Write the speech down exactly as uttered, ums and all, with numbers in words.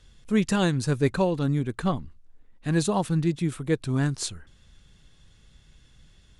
Three times have they called on you to come, and as often did you forget to answer.